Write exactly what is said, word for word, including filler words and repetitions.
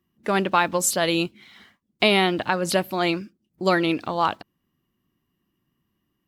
going to Bible study, and I was definitely learning a lot.